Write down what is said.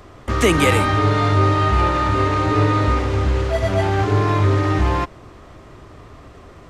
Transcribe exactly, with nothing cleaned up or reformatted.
Tingere.